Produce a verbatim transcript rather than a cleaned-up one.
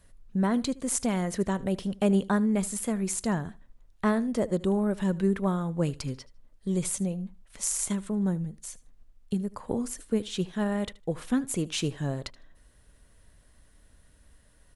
mounted the stairs without making any unnecessary stir, and at the door of her boudoir waited, listening for several moments, in the course of which she heard, or fancied she heard,